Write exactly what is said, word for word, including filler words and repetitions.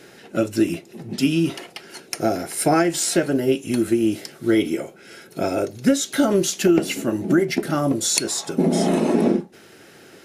of the D five seventy-eight U V radio. Uh, this comes to us from Bridgecom Systems.